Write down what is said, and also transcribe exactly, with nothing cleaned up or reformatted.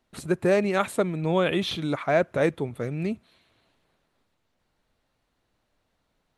بس ده تاني احسن من ان هو يعيش الحياة بتاعتهم، فاهمني؟